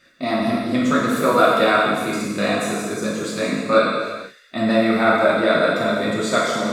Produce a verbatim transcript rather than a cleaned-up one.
And him, him trying to fill that gap in Feast and Dance is, is interesting. But and then you have that, yeah, that kind of intersectional